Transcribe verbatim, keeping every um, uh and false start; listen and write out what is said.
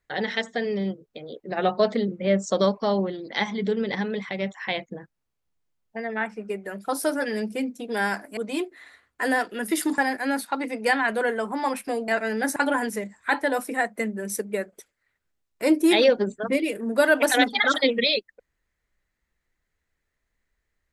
انا حاسه ان يعني العلاقات اللي هي الصداقه والاهل دول من اهم الحاجات في حياتنا. انا معاكي جدا، خاصه انك انتي ما موجودين. انا ما فيش مقارنه، انا صحابي في الجامعه دول لو هم مش موجودين الناس حاضره هنزل حتى لو فيها اتندنس بجد. انتي ايوه بالظبط. بتنزلي مجرد احنا بس ما رايحين عشان تعرفي. البريك.